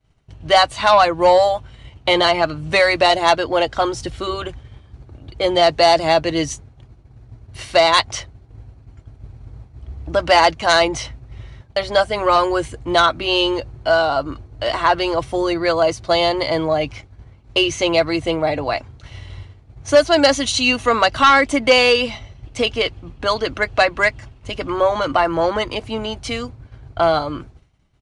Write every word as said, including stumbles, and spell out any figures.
That's how I roll, and I have a very bad habit when it comes to food, and that bad habit is fat. The bad kind. There's nothing wrong with not being, um, having a fully realized plan and like acing everything right away. So that's my message to you from my car today. Take it, build it brick by brick. Take it moment by moment if you need to. Um,